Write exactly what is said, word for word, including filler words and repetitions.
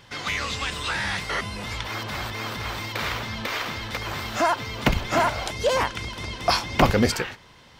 The wheels went flat. Ha! Ha! Yeah! Oh, fuck, I missed it.